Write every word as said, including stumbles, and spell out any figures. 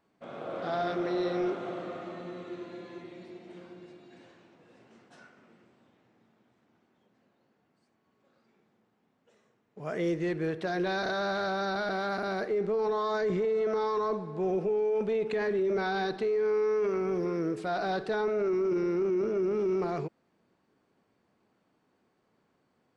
آمين. وإذ ابتلى إبراهيم ربه بكلمات فأتمه